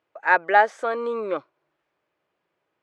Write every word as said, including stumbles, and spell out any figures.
Ablasan ninyo.